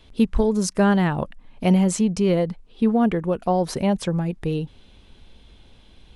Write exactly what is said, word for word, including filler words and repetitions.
He pulled his gun out, and as he did, he wondered what Ulf's answer might be.